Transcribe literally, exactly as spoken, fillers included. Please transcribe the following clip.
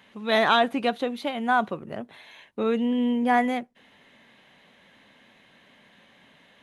Ve artık yapacak bir şey ne yapabilirim? Böyle, yani